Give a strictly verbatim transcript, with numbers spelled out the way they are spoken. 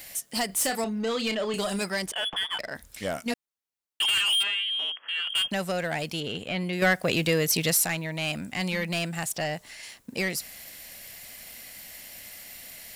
had several million illegal immigrants there. Yeah. No, no voter I D. In New York, what you do is you just sign your name, and your name has to... Yours,